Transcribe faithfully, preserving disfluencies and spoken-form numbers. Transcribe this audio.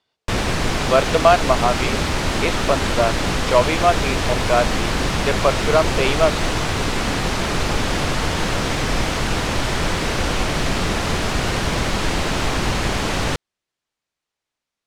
ਵਰਤਮਾਨ ਮਹਾਵੀਰ ਇਸ ਪੰਥ ਦਾ ਚੌਵੀਵਾਂ ਤੀਰਥੰਕਾਰ ਸੀ ਅਤੇ ਪਰਸ਼ੁਰਾਮ ਤੇਈਵਾਂ ਸੀ।